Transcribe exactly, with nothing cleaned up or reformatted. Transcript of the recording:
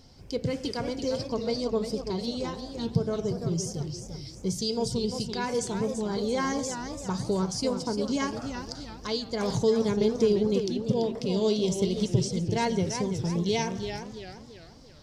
que prácticamente es convenio con Fiscalía y por orden judicial. Decidimos unificar esas dos modalidades bajo acción familiar. Ahí trabajó duramente un equipo que hoy es el equipo central de acción familiar.